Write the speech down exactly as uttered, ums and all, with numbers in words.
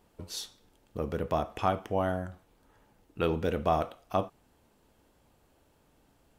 a little bit about pipe wire, a little bit about up